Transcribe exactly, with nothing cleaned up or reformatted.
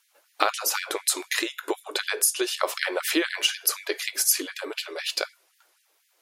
Adlers Haltung zum Krieg beruhte letztlich auf einer Fehleinschätzung der Kriegsziele der Mittelmächte.